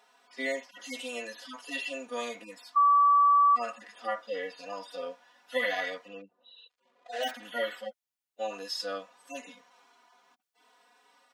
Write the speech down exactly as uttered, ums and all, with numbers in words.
Experience partaking in this competition, going against talented guitar players, and also very eye-opening. I have to be very fun on this, so thank you.